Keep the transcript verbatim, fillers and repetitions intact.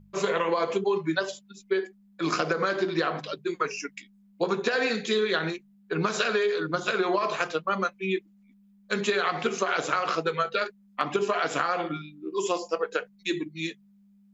ترفع رواتبهم بنفس نسبه الخدمات اللي عم تقدمها الشركه، وبالتالي انت يعني المساله المساله واضحه تماما. انت عم ترفع اسعار خدماتك، عم ترفع اسعار القصص تبعتك مية بالمية.